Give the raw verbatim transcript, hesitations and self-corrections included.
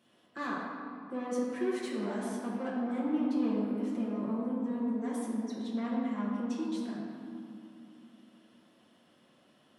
Ah, there is a proof to us of what men may do if they will only learn the lessons which Madam How can teach them.